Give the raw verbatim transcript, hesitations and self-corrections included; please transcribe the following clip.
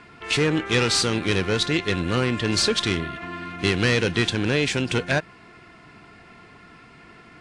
Kim Il-sung University in nineteen sixty. He made a determination to add